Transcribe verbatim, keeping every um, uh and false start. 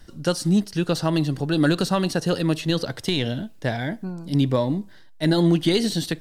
Dat is niet Lucas Hamming zijn probleem. Maar Lucas Hamming staat heel emotioneel te acteren daar, hmm. in die boom. En dan moet Jezus een stuk